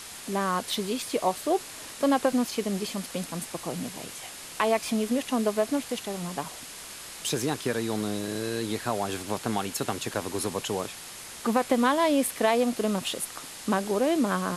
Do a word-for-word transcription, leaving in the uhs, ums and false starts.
dla trzydziestu osób, to na pewno z siedemdziesiąt pięć tam spokojnie wejdzie. A jak się nie zmieszczą do wewnątrz, to jeszcze na dachu. Przez jakie rejony jechałaś w Gwatemali? Co tam ciekawego zobaczyłaś? Gwatemala jest krajem, który ma wszystko. Ma góry, ma